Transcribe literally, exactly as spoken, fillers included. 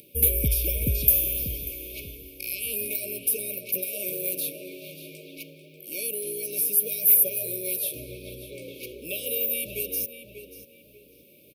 You're the realest, is why I fuck with you. None of these bitches.